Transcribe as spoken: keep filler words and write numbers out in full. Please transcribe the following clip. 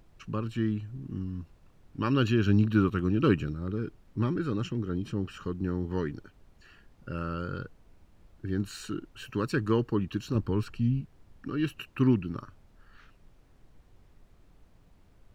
bardziej, mam nadzieję, że nigdy do tego nie dojdzie, no ale mamy za naszą granicą wschodnią wojnę. E, więc sytuacja geopolityczna Polski no, jest trudna.